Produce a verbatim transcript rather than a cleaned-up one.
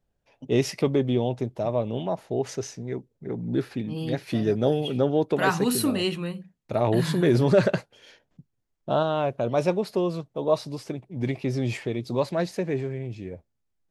Esse que eu bebi ontem tava numa força assim, eu, eu, meu filho, minha Eita, filha, não, rapaz. não vou tomar Pra isso aqui russo não. mesmo, hein? Pra russo mesmo. Ah, cara, mas é gostoso. Eu gosto dos trin- drinkzinhos diferentes. Eu gosto mais de cerveja hoje em dia.